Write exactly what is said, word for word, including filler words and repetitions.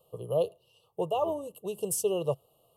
right? Well, that would we, we consider the